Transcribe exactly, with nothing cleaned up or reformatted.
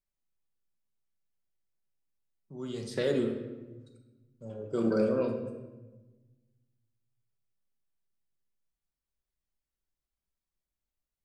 Uy, ¿en serio? No, qué bueno.